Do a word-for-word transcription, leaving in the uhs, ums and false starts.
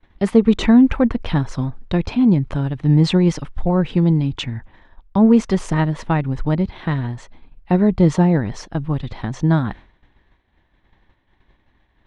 As they returned toward the castle, D'Artagnan thought of the miseries of poor human nature, always dissatisfied with what it has, ever desirous of what it has not.